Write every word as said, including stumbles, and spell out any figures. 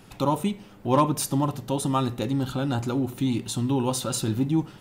احترافي ورابط استمارة التواصل معنا للتقديم من خلالنا هتلاقوه في صندوق الوصف اسفل الفيديو.